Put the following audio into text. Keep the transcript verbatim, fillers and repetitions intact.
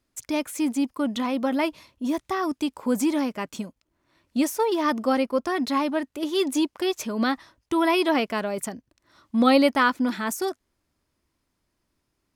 Taxi जिपको ड्राइभरलाई यताउति खोजिरहेका थियौँ, यसो याद गरेको त ड्राइभर त्यही जिपकै छेउमा टोलाइरहेका रहेछन्। मैले त आफ्नो हाँसो